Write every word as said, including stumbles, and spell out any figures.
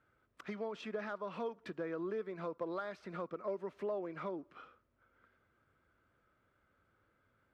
He wants you to have a hope today, a living hope, a lasting hope, an overflowing hope.